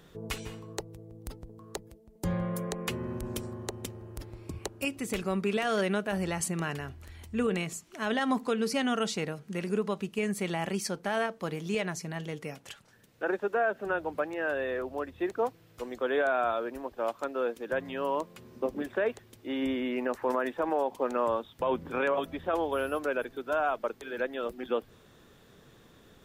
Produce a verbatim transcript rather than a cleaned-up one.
Este es el compilado de notas de la semana. Lunes, hablamos con Luciano Rollero, del grupo piquense La Risotada, por el Día Nacional del Teatro. La Risotada es una compañía de humor y circo. Con mi colega venimos trabajando desde el año dos mil seis y nos formalizamos, con, nos baut- rebautizamos con el nombre de La Risotada a partir del año dos mil doce.